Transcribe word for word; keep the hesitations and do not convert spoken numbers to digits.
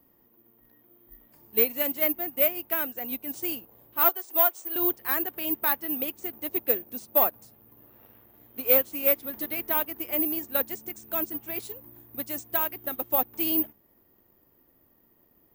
Ladies and gentlemen, there he comes, and you can see how the small salute and the paint pattern makes it difficult to spot. The L C H will today target the enemy's logistics concentration, which is target number fourteen.